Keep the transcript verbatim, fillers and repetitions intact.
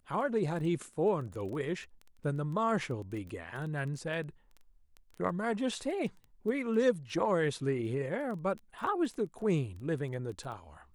Hardly had he formed the wish than the marshal began and said, "Your Majesty, we live joyously here, but how is the Queen living in the tower?